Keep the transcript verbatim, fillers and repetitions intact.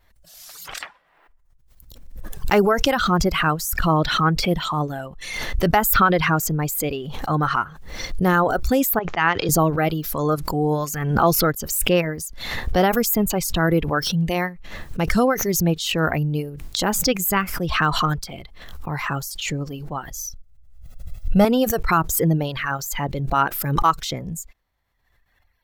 I work at a haunted house called Haunted Hollow, the best haunted house in my city, Omaha. Now, a place like that is already full of ghouls and all sorts of scares, but ever since I started working there, my coworkers made sure I knew just exactly how haunted our house truly was. Many of the props in the main house had been bought from auctions.